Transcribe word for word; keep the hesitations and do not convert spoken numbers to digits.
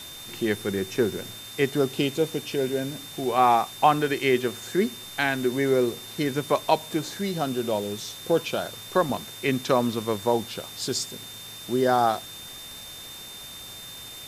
care for their children. It will cater for children who are under the age of three, and we will cater for up to three hundred dollars per child per month in terms of a voucher system. We are